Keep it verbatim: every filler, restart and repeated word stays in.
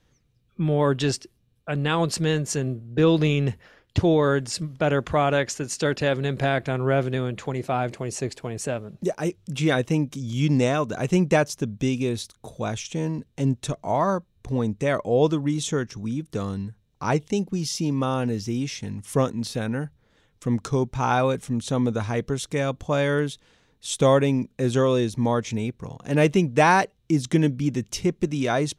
more just announcements and building towards better products that start to have an impact on revenue in twenty-five, twenty-six, twenty-seven? Yeah, I, gee, I think you nailed it. I think that's the biggest question. And to our point there, all the research we've done, I think we see monetization front and center from Copilot, from some of the hyperscale players, starting as early as March and April. And I think that is going to be the tip of the iceberg